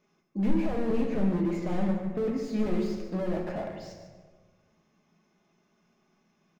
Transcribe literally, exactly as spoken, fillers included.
usually from the design of previous year's leather cars.